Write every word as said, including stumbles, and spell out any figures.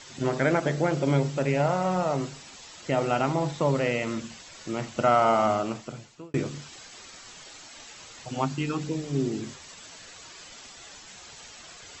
Macarena, te cuento, me gustaría que habláramos sobre nuestra, nuestros estudios. ¿Cómo ha sido tu,